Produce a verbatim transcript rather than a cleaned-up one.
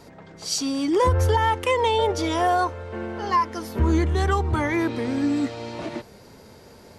She looks like an angel, like a sweet little baby.